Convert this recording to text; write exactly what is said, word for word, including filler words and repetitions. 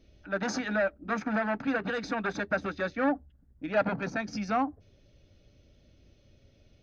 La, la, lorsque nous avons pris la direction de cette association, il y a à peu près cinq six ans,